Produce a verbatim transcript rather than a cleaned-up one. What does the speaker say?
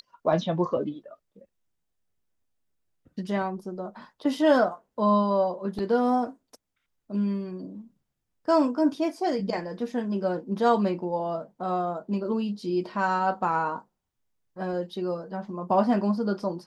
完全不合理的。对，是这样子的，就是呃，我觉得，嗯，更更贴切的一点的就是那个，你知道美国呃那个路易吉他把呃这个叫什么保险公司的总